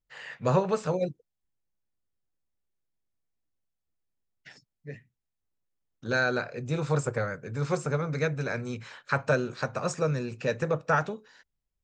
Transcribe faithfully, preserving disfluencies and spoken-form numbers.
ما هو بُص هو ال لا، لأ، ادّي له فرصة كمان، ادّي له فرصة كمان بجد، لأني حتى ال حتى أصلًا الكاتبة بتاعته